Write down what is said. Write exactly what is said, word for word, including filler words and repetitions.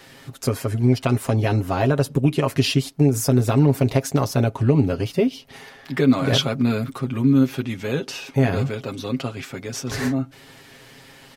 zur Verfügung stand von Jan Weiler. Das beruht ja auf Geschichten, das ist so eine Sammlung von Texten aus seiner Kolumne, richtig? Genau, er ja. schreibt eine Kolumne für die Welt, ja. oder Welt am Sonntag, ich vergesse das immer.